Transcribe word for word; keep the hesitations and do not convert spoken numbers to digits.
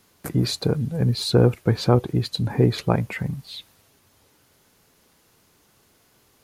Eastern and is served by Southeastern Hayes Line trains.